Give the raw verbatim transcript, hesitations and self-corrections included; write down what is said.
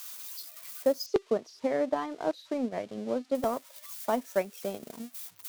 The sequence paradigm of screenwriting was developed by Frank Daniel.